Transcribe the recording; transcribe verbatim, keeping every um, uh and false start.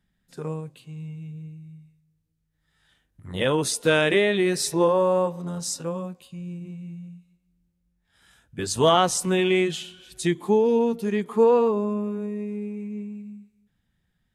Не устарели словно сроки, безвластны лишь текут рекой.